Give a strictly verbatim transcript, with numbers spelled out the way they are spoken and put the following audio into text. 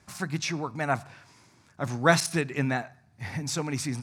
forget your work. Man, I've I've rested in that in so many seasons.